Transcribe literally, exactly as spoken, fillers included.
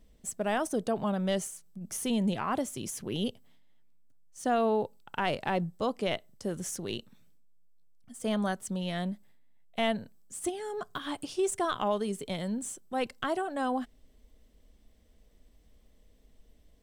but I also don't want to miss seeing the Odyssey suite. So I, I book it to the suite. Sam lets me in, and Sam, uh, he's got all these ins. Like, I don't know.